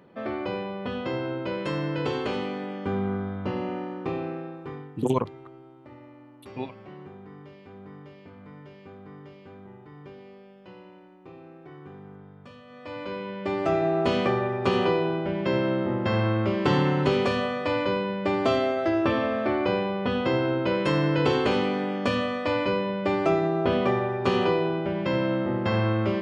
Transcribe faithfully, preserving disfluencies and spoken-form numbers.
دورك. دورك.